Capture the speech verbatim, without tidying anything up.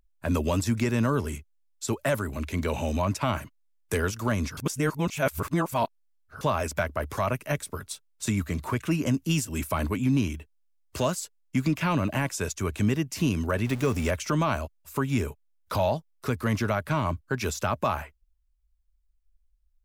and the ones who get in early so everyone can go home on time. There's Grainger. Supplies backed by product experts, so you can quickly and easily find what you need. Plus, you can count on access to a committed team ready to go the extra mile for you. Call, click Grainger dot com, or just stop by.